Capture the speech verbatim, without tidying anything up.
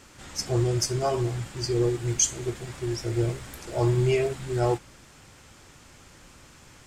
Z konwencjonalno-fizjologicznego punktu widzenia to on mię miał